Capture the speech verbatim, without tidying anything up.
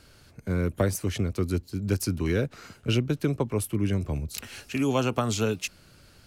państwo się na to decyduje, żeby tym po prostu ludziom pomóc. Czyli uważa pan, że